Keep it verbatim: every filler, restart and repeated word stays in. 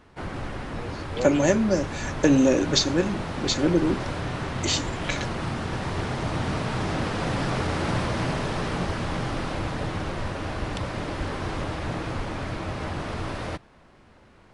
فالمهم البشاميل البشاميل دول شيك.